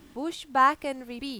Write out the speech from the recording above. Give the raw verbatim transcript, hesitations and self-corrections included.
Push back and repeat.